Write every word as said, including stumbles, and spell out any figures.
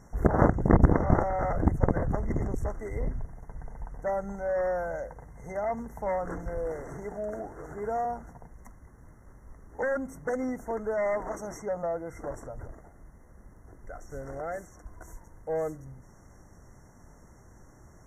uh, die van de Donkey Stad punkt de. Dan uh, Herm von uh, Hero Räder und Benny von der Wasserskianlage Schlosslanka. Das wäre Nummer eins. Und